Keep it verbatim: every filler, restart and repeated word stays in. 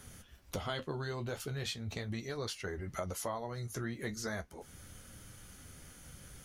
The hyperreal definition can be illustrated by the following three examples.